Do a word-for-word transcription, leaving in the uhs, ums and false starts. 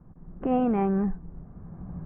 gaining,